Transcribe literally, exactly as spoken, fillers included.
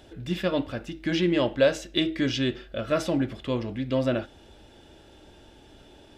différentes pratiques que j'ai mis en place et que j'ai rassemblées pour toi aujourd'hui dans un article.